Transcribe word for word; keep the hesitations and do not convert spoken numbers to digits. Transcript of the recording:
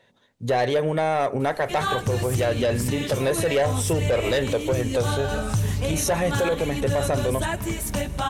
ya harían una, una catástrofe, pues ya, ya el internet sería súper lento, pues entonces quizás esto es lo que me esté pasando, ¿no?